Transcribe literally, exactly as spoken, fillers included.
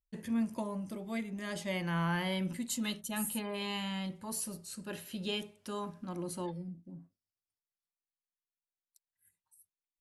il primo incontro, poi della cena, e in più ci metti anche il posto super fighetto, non lo so. comunque.